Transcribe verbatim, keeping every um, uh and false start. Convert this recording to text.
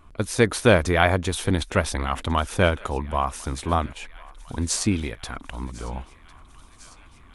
At six thirty, I had just finished dressing after my third cold bath since lunch, when Celia tapped on the door.